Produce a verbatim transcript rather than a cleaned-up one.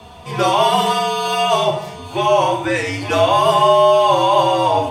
لا و ویلا